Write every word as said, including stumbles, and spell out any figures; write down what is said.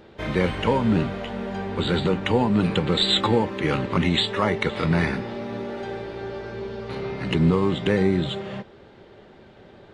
Their torment was as the torment of a scorpion when he striketh a man. And in those days